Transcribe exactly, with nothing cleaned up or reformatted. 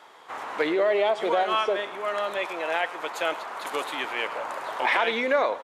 But you already asked me that. You are not making an active attempt to go to your vehicle. Okay? How do you know?